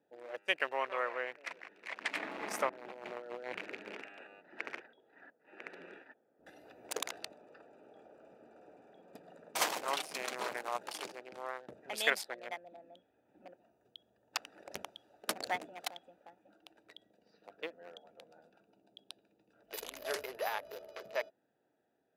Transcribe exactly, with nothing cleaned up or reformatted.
I think I'm going the right way. It's still going the right way. I don't see anyone in offices anymore. I'm, I'm just in, gonna swing I'm in, I'm in, I'm in. I'm in. I'm planting, I'm planting, planting. Yeah. User is active. Protect.